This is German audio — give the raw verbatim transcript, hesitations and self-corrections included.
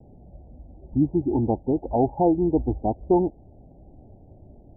Die sich unter Deck aufhaltende Besatzung